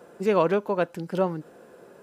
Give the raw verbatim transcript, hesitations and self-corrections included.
굉장히 어려울 것 같은 그런